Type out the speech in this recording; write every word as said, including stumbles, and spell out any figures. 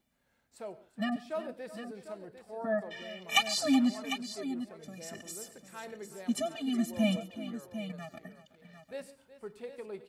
So to show that this isn't some rhetorical game, actually, I wanted to give you some examples. This is the kind of example he told me he was paying, he was paying another. This particularly